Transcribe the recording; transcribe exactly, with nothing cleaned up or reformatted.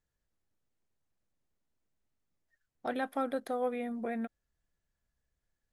Hola Pablo, ¿todo bien? Bueno,